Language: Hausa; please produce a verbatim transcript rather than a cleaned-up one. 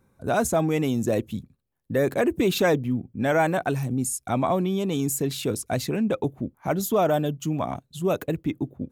za a samu yanayin zafi. Daga ƙarfe sha biyu na ranar Alhamis a ma'aunin yanayin Celsius ashirin da uku har zuwa ranar Juma'a zuwa ƙarfe uku